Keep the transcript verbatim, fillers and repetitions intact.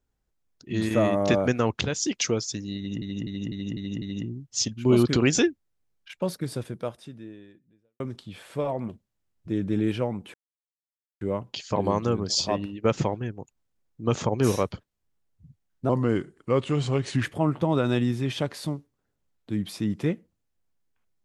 Et peut-être Ça, même en classique, tu vois, si, si le je mot est pense que, autorisé. je pense que ça fait partie des, des albums qui forment des, des légendes, tu tu vois, Qui forme de, un de- homme dans le aussi. rap. Il m'a formé, moi. Il m'a formé au rap. Non, mais là, tu vois, c'est vrai que si je prends le temps d'analyser chaque son de Ipséité,